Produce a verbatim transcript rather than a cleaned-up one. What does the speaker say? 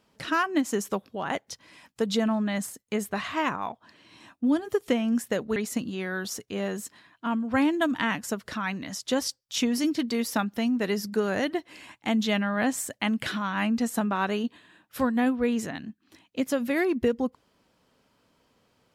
Kindness is the what, the gentleness is the how. One of the things that we recent years is um, random acts of kindness, just choosing to do something that is good and generous and kind to somebody for no reason. It's a very biblical